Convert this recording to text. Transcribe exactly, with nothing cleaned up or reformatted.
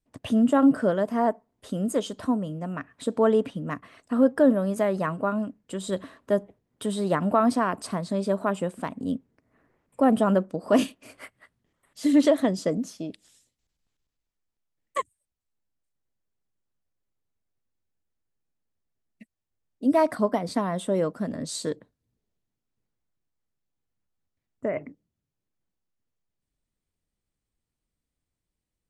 瓶装可乐它的瓶子是透明的嘛，是玻璃瓶嘛，它会更容易在阳光就是的，就是阳光下产生一些化学反应。罐装的不会，是不是很神奇？应该口感上来说有可能是。对，